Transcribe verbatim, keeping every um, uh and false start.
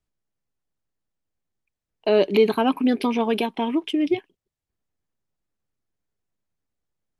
Euh, les dramas, combien de temps j'en regarde par jour, tu veux dire?